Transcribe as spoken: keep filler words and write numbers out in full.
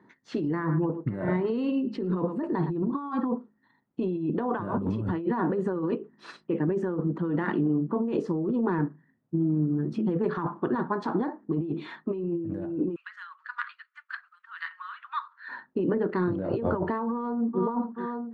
chỉ là một Dạ. cái trường hợp rất là hiếm hoi thôi. Thì đâu Dạ, đó thì đúng chị rồi. thấy là bây giờ ấy, kể cả bây giờ thời đại công nghệ số nhưng mà ừm, chị thấy việc học vẫn là quan trọng nhất, bởi vì mình Dạ. mình bây giờ các bạn ấy được tiếp cận với thời đại mới đúng không? Thì bây giờ càng Dạ yêu cầu vâng. cao hơn đúng không?